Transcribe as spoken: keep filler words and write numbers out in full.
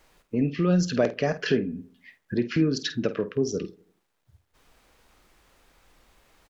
influenced by Catherine, refused the proposal.